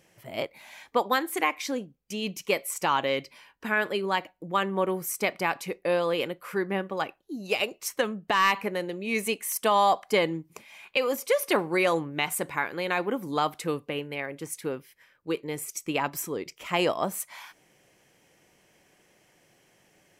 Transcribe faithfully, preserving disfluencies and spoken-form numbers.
it. But once it actually did get started, apparently like one model stepped out too early and a crew member like yanked them back and then the music stopped and it was just a real mess apparently. And I would have loved to have been there and just to have witnessed the absolute chaos.